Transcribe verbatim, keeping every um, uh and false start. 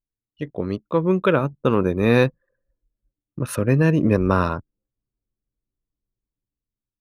結構みっかぶんくらいあったのでね。ま、それなりにまあ